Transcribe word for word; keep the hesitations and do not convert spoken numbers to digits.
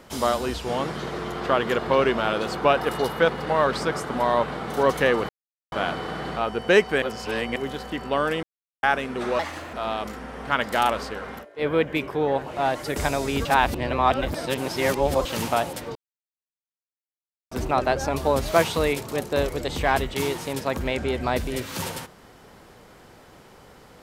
by at least one, try to get a podium out of this. But if we're fifth tomorrow or sixth tomorrow, we're okay with that. Uh, the big thing is seeing, we just keep learning, adding to what um, kind of got us here. It would be cool uh, to kind of lead half in a modern significable motion, but it's not that simple, especially with the with the strategy. It seems like maybe it might be